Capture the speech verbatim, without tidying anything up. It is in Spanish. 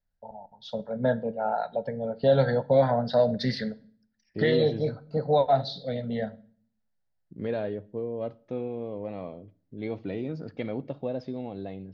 Oh, sorprendente, la, la tecnología de los videojuegos ha avanzado muchísimo. Sí, ¿Qué, sí, qué, sí. qué jugás hoy en día? Mira, yo juego harto, bueno, League of Legends. Es que me gusta jugar así como online.